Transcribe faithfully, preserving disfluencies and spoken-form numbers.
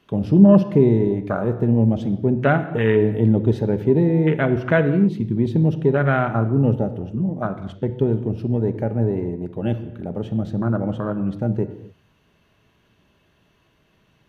Consumos que cada vez tenemos más en cuenta. Eh, en lo que se refiere a Euskadi, si tuviésemos que dar a, a algunos datos, ¿no?, al respecto del consumo de carne de, de conejo, que la próxima semana vamos a hablar en un instante